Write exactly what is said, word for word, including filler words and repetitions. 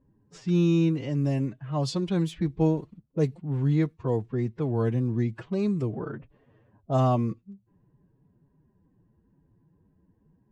scene, and then how sometimes people like reappropriate the word and reclaim the word. Um,